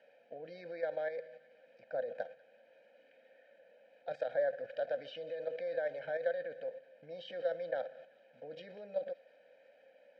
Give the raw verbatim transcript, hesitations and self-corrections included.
オリーブ山へ行かれた。朝早く再び神殿の境内に入られると、民衆が皆ご自分のと